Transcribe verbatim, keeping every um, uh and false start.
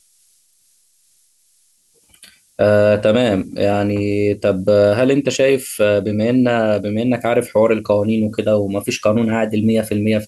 آه، تمام يعني. طب آه، هل انت شايف، آه، بما ان بما انك عارف حوار القوانين وكده، وما فيش قانون عادل مية في المية في المية